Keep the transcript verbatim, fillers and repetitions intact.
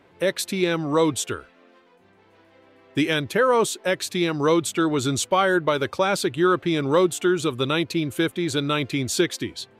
X T M Roadster. The Anteros X T M Roadster was inspired by the classic European roadsters of the nineteen fifties and nineteen sixties.